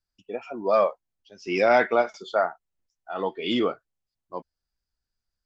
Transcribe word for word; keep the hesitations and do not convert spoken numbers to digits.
ni siquiera saludaba. O sea, enseguida a clase, o sea, a lo que iba. No